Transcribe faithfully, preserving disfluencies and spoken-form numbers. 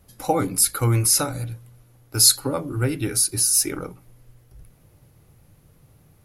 Points coincide; the scrub radius is zero.